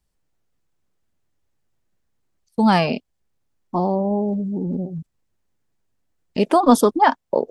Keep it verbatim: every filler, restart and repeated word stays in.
Sungai. Oh, itu maksudnya